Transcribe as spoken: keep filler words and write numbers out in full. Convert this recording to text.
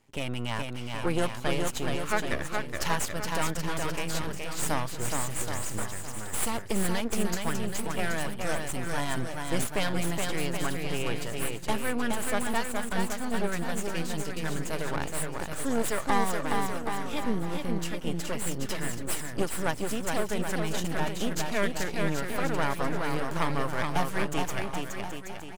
Gaming app, Gaming app. Where you'll play as Junior tasked with daunting obligations, solved with systems. Set in the nineteen twenties era of glitz and glam, this family mystery is one for the ages. Everyone's a suspect until their investigation determines otherwise. Clues are all around, hidden within tricky twists and turns. You'll collect detailed information about each character in your photo album, where you'll comb over every detail.